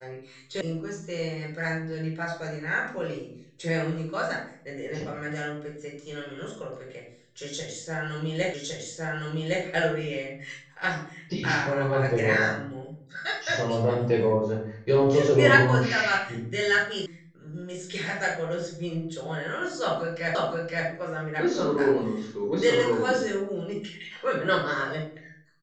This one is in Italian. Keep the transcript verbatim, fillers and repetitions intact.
Cioè, in queste pranzo di Pasqua di Napoli, cioè ogni cosa ne, de- ne puoi mangiare un pezzettino minuscolo perché cioè, cioè, ci saranno mille, cioè, ci saranno mille calorie a, Sì, ci a- sono a tante cose. grammo. Ci sono tante cose. Io non so se Mi lo raccontava conosci. della pizza mischiata con lo sfincione, non lo so che, che- so che- che cosa mi Questo non lo raccontava, conosco, questo non delle lo cose conosco. uniche, meno male.